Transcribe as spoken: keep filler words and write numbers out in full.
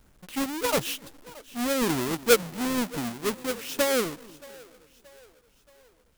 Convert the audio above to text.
But you must rule with the beauty, with yourselves.